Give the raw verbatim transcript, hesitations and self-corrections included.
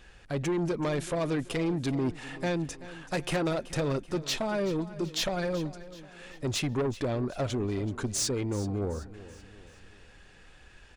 I dreamed that my father came to me, and I cannot tell it. The child, the child. And she broke down utterly and could say no more.